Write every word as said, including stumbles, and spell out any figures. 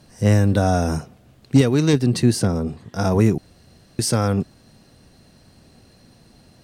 And, uh, yeah, we lived in Tucson. Uh, we, Tucson,